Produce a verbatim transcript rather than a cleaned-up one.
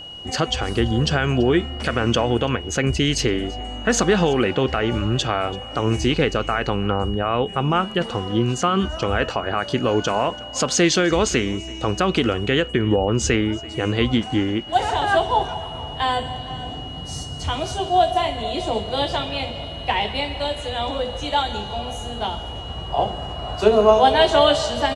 七場嘅演唱會吸引咗好多明星支持。喺十一號嚟到第五場，鄧紫棋就帶同男友阿 Mark 一同現身，仲喺台下揭露咗十四歲嗰時同周杰倫嘅一段往事，引起熱議。我小時候，呃，嘗試過在你一首歌上面改編歌詞，然後寄到你公司的。哦，真的嗎？我那時候十三。